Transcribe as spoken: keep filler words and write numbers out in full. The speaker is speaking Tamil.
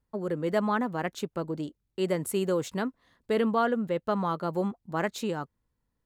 ஒரு மிதமான வறட்சிப் பகுதி, இதன் சீதோஷ்ணம் பெரும்பாலும் வெப்பமாகவும் வறட்சியாகவும்.